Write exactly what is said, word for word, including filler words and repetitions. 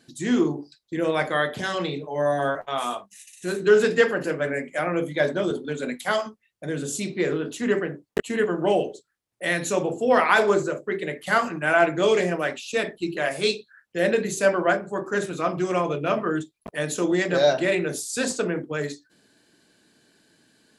do, you know, like our accounting or our, uh, there's a difference of an, I don't know if you guys know this, but there's an accountant and there's a C P A. Those are two different, two different roles. And so before I was a freaking accountant and I'd go to him like, shit, Kiki, I hate the end of December, right before Christmas, I'm doing all the numbers. And so we end up yeah. getting a system in place